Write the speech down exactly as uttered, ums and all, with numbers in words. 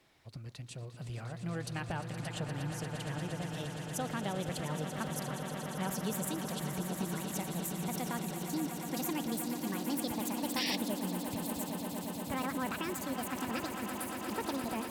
Ultimate potential of V R in order to map out the contextual domains of virtuality within a Silicon Valley virtuality conference call. I also use the same contextual mapping within my X R P S Investor Talk team, which is similar can be seen in my landscape X R Edit Talk that I featured in the Provide a lot more background to this concept of mapping.